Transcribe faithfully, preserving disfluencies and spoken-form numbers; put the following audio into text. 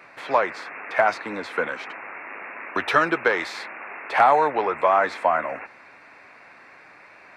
Flights, tasking is finished. Return to base. Tower will advise final.